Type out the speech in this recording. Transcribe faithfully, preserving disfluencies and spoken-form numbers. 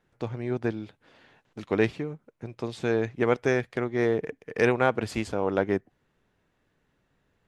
Todos amigos del, del colegio. Entonces, y aparte creo que era una precisa o la que